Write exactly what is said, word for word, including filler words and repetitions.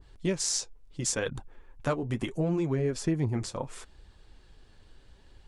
"Yes," he said, "that will be the only way of saving himself."